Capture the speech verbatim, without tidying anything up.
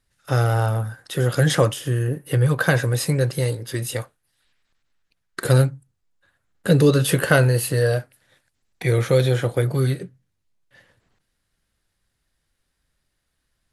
啊、就是很少去，也没有看什么新的电影，最近可能更多的去看那些，比如说就是回顾一